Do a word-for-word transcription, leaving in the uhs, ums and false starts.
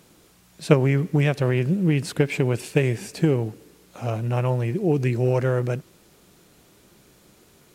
So we, we have to read, read Scripture with faith too, uh, not only the order, but